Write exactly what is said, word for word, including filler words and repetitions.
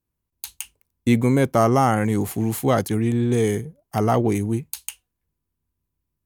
Igun mẹ́ta láàrin òfurufú àti orílẹ̀ aláwọ̀ ewé.